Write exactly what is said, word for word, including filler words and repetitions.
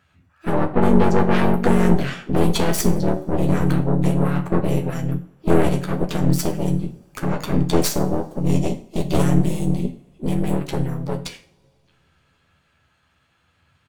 Nendeza bayuganda n'ekyasinze okubeeranga boogerwako be bano Yoweri Kaguta Museveni, Kabaka Muteesa owookubiri, Idi Amin ne Milton Obote.